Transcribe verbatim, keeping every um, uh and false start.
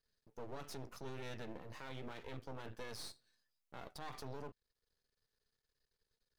the what's included and, and how you might implement this. Uh, talked a little